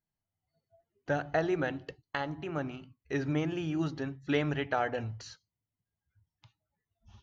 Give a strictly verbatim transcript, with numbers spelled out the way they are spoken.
The element antimony is mainly used in flame retardants.